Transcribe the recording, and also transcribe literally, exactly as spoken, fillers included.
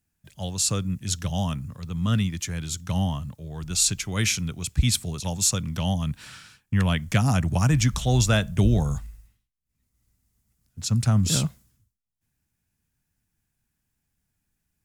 all of a sudden is gone, or the money that you had is gone, or this situation that was peaceful is all of a sudden gone. And you're like, God, why did you close that door? And sometimes... Yeah.